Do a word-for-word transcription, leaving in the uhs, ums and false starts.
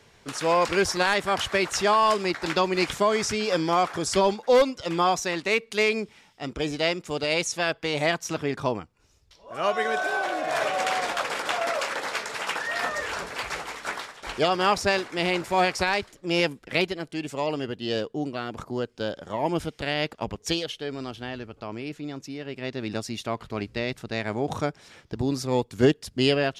Und zwar Brüssel einfach Spezial mit dem Dominik Feusi, dem Markus Somm und dem Marcel Dettling, dem Präsident der S V P. Herzlich willkommen. Ja, Marcel, wir haben vorher gesagt, wir reden natürlich vor allem über die unglaublich guten Rahmenverträge, aber zuerst müssen wir noch schnell über die Armeefinanzierung reden, weil das ist die Aktualität von dieser Woche. Der Bundesrat will die